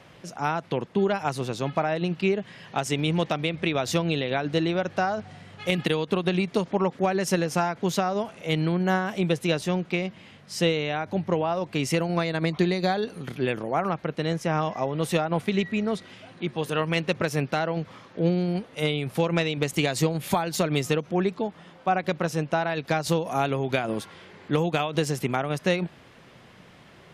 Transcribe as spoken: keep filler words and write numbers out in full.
A tortura, asociación para delinquir, asimismo también privación ilegal de libertad, entre otros delitos por los cuales se les ha acusado en una investigación que se ha comprobado que hicieron un allanamiento ilegal, le robaron las pertenencias a, a unos ciudadanos filipinos y posteriormente presentaron un eh, informe de investigación falso al Ministerio Público para que presentara el caso a los juzgados. Los juzgados desestimaron este